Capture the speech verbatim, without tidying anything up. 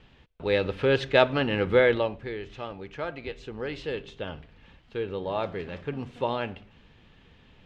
We are the first government in a very long period of time. We tried to get some research done through the library. They couldn't find